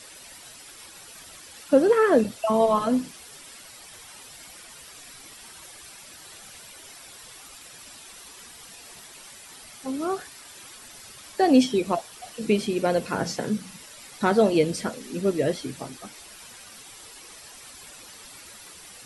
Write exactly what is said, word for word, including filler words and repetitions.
可是它很高啊。啊，但你喜欢就比起一般的爬山，爬这种岩场，你会比较喜欢吧？